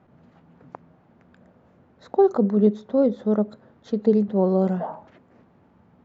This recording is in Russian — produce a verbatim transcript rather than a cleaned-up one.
сколько будет стоить сорок четыре доллара